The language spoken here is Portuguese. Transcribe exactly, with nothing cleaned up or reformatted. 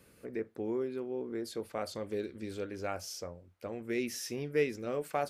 Aí depois eu vou ver se eu faço uma ve- visualização. Então, vez sim, vez não, eu faço